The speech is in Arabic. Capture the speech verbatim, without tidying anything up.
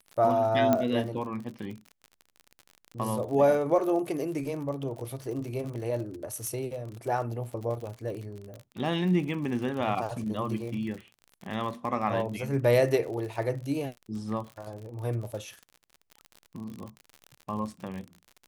ف وانا فعلا بدأ يعني يتطور الحتة دي. خلاص بالظبط. يعني. وبرضه ممكن اند جيم، برضه كورسات الاند جيم اللي هي الاساسيه بتلاقي عند نوفل، برضه هتلاقي ال- لا الاندي جيم بالنسبة لي الحاجات بقى بتاعت أحسن من الأول الاند جيم. بكتير. يعني أنا بتفرج على اه اندي بالذات جيم. البيادق والحاجات دي يعني بالظبط. مهمه فشخ. بالظبط. خلاص تمام.